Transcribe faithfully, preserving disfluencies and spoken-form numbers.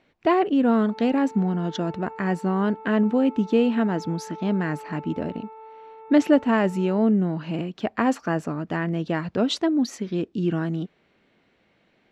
در ایران غیر از مناجات و اذان انواع دیگه‌ای هم از موسیقی مذهبی داریم. مثل تعزیه و نوحه که از قضا در نگهداشت موسیقی ایرانی